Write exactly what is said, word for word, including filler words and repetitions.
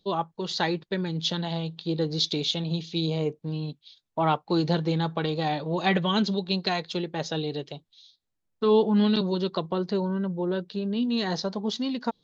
तो आपको साइट पे मेंशन है कि रजिस्ट्रेशन ही फी है इतनी और आपको इधर देना पड़ेगा। वो एडवांस बुकिंग का एक्चुअली पैसा ले रहे थे। तो उन्होंने वो जो कपल थे उन्होंने बोला कि नहीं नहीं ऐसा तो कुछ नहीं लिखा